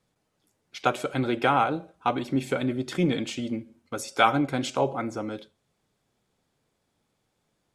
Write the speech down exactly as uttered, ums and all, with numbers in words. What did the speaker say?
Statt für ein Regal habe ich mich für eine Vitrine entschieden, weil sich darin kein Staub ansammelt.